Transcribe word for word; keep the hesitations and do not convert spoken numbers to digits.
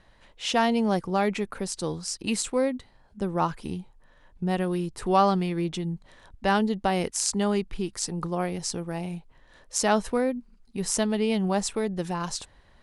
Shining like larger crystals eastward, the rocky, meadowy Tuolumne region, bounded by its snowy peaks in glorious array. Southward, Yosemite, and westward the vast